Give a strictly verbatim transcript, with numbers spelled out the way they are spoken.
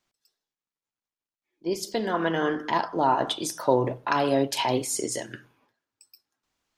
This phenomenon at large is called iotacism.